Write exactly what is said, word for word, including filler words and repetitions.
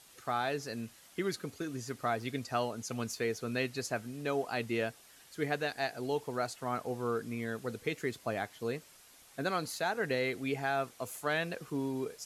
prize, and he was completely surprised. You can tell in someone's face when they just have no idea. So we had that at a local restaurant over near where the Patriots play, actually. And then on Saturday, we have a friend who